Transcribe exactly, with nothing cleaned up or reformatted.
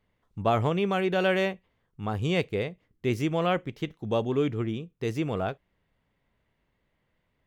বাঢ়নি মাৰিডালেৰে মাহীয়েকে তেজীমলাৰ পিঠিত কোবাবলৈ ধৰি তেজীমলাক